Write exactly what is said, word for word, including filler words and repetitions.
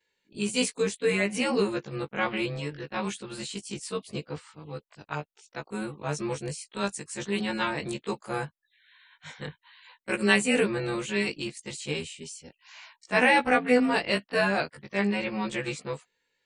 И здесь кое-что я делаю в этом направлении для того, чтобы защитить собственников вот от такой возможной ситуации. К сожалению, она не только прогнозируемая, но уже и встречающаяся. Вторая проблема – это капитальный ремонт жилищного